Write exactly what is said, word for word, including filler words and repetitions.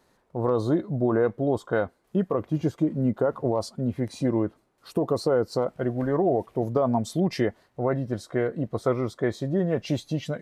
в разы более плоская и практически никак вас не фиксирует. Что касается регулировок, то в данном случае водительское и пассажирское сиденье частично